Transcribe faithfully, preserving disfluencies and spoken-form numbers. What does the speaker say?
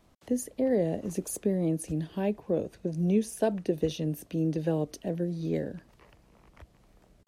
This area is experiencing high growth with new subdivisions being developed every year.